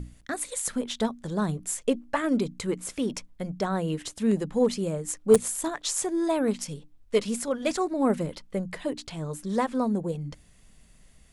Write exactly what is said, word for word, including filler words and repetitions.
As he switched up the lights, it bounded to its feet and dived through the portieres with such celerity that he saw little more of it than coat-tails level on the wind.